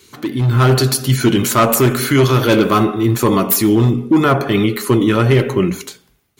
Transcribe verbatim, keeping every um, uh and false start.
Beinhaltet die für den Fahrzeugführer relevanten Informationen unabhängig von ihrer Herkunft.